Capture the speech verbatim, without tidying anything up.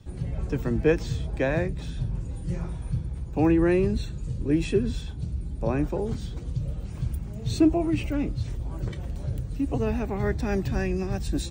Different bits, gags, pony reins, leashes, blindfolds, simple restraints. People that have a hard time tying knots and stuff.